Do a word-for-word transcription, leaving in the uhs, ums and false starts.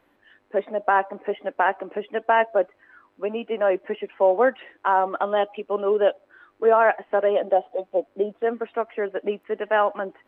pushing it back and pushing it back and pushing it back, but we need to now push it forward um, and let people know that we are a city and district that needs infrastructure, that needs the development.